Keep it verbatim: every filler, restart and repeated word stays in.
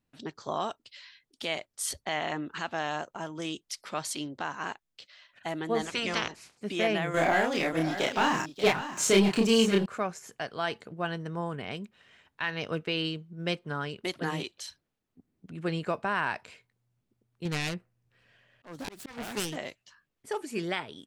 o'clock, get um have a, a late crossing back, um, and well, then see, you know, the be thing, an hour earlier when you get back. You get yeah, back. So yes. you could even cross at like one in the morning, and it would be midnight. Midnight when you, when you got back, you know. Oh, that's perfect. It's obviously late,